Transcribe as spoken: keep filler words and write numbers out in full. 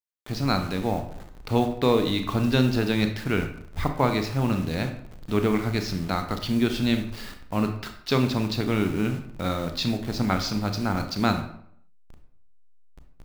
해서는 안 되고 더욱더 이 건전 재정의 틀을 확고하게 세우는데 노력을 하겠습니다. 아까 김 교수님 어느 특정 정책을 어, 지목해서 말씀하진 않았지만